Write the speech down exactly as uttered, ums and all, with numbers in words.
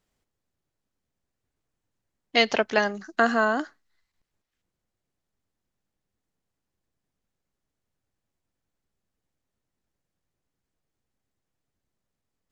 Entra plan. Ajá.